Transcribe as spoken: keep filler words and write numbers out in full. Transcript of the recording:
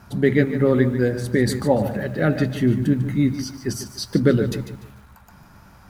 began rolling the spacecraft at altitude to increase its stability.